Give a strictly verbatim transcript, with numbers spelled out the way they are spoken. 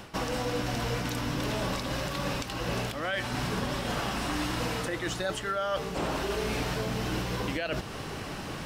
All right, take your stamp screw out. You gotta